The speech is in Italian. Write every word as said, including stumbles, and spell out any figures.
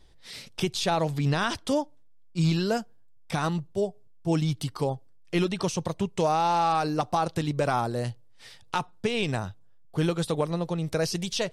che ci ha rovinato il campo politico, e lo dico soprattutto alla parte liberale. Appena quello che sto guardando con interesse dice